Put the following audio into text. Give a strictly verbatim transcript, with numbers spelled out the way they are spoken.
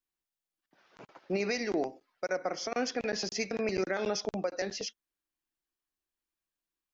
Nivell u: per a persones que necessiten millorar en les competències